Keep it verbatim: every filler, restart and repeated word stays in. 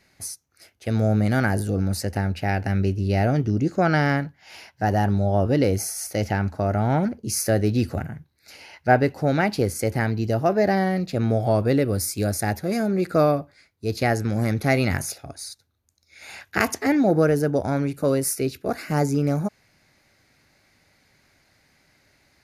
که مؤمنان از ظلم و ستم کردن به دیگران دوری کنن و در مقابل ستمکاران ایستادگی کنن و به کمک ستم دیده ها برن که مقابل با سیاست های آمریکا یکی از مهمترین اصل هاست. قطعا مبارزه با آمریکا و استکبار هزینه ها